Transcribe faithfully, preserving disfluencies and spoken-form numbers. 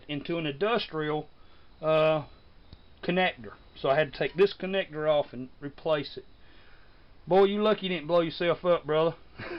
into an industrial uh, connector. So I had to take this connector off and replace it. Boy, you lucky you didn't blow yourself up, brother.